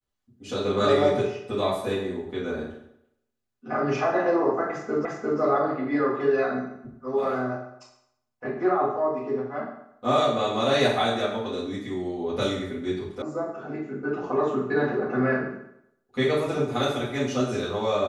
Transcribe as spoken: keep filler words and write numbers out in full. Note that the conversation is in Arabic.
مش قادر بقى رجلي ت- فمش تضعف تاني وكده يعني. لا مش حاجة حلوة، فاكس تفضل تفضل عامل كبيرة وكده يعني. هو اه. تكتير على الفاضي كده، فاهم. اه، ما ما اريح عادي يا عم، اخد ادويتي وتلجي في البيت وبتاع. بالظبط، خليك في البيت وخلاص والدنيا تبقى تمام. وكده كده فترة امتحانات، فانا كده مش هنزل يعني. هو